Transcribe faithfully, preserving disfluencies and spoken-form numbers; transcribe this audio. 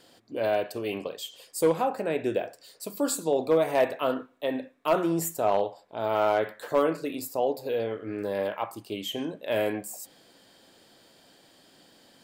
uh, to English. So how can I do that? So first of all, go ahead and, and uninstall uh, currently installed uh, application, and